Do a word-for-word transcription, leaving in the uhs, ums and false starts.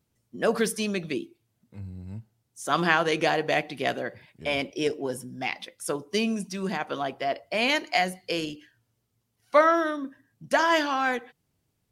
no Christine McVie. Mm-hmm. Somehow they got it back together, yeah. and it was magic. So things do happen like that. And as a firm, diehard